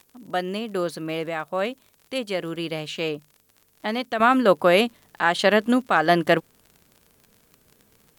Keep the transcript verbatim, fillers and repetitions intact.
બંને ડોઝ મેળવ્યા હોય તે જરૂરી રહેશે અને તમામ લોકોએ આ શરતનું પાલન કરવું